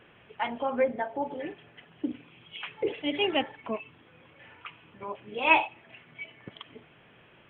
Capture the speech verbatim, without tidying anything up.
Uncovered na po, please. I think that's cool. No, yeah.